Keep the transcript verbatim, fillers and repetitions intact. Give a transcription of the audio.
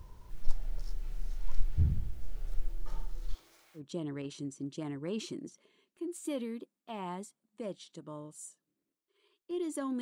For generations and generations, considered as vegetables. It is only